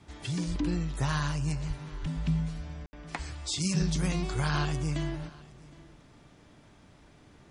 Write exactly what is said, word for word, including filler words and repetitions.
People dying, children crying.